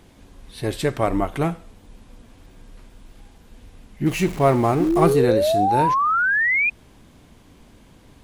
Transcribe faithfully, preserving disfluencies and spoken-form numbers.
serçe parmakla yüksek parmağının az ilerisinde